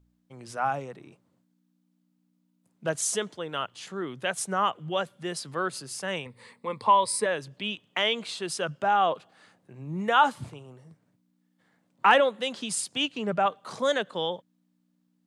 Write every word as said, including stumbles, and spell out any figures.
anxiety. That's simply not true. That's not what this verse is saying. When Paul says, be anxious about nothing, I don't think he's speaking about clinical